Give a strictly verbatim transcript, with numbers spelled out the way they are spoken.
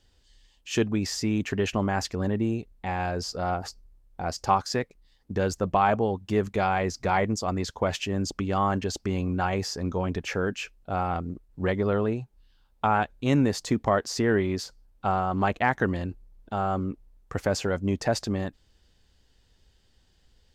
Should we see traditional masculinity as uh, as toxic? Does the Bible give guys guidance on these questions beyond just being nice and going to church um, regularly? Uh, in this two-part series, uh, Mike Ackerman, um, professor of New Testament